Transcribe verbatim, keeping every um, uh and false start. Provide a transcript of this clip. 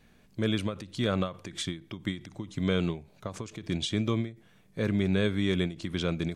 Μελισματική ανάπτυξη του ποιητικού κειμένου καθώς και την σύντομη ερμηνεύει η ελληνική βυζαντινή